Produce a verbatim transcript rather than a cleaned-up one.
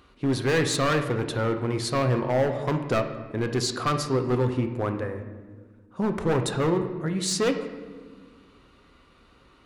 He was very sorry for the toad when he saw him all humped up in a disconsolate little heap one day. "Oh, poor toad, are you sick?"